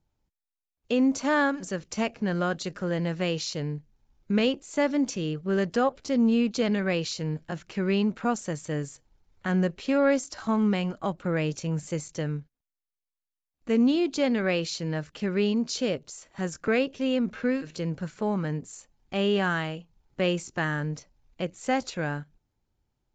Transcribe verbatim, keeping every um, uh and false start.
In terms of technological innovation, Mate seventy will adopt a new generation of Kirin processors and the purest Hongmeng operating system. The new generation of Kirin chips has greatly improved in performance, A I, baseband, et cetera.